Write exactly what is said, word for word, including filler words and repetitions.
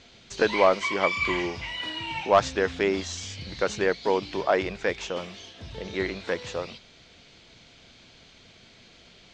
Instead, ones you have to wash their face because they are prone to eye infection and ear infection.